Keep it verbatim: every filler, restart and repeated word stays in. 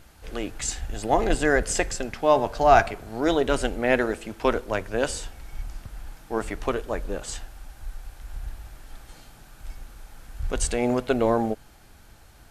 leaks. As long as they're at six and twelve o'clock, it really doesn't matter if you put it like this or if you put it like this. But staying with the norm.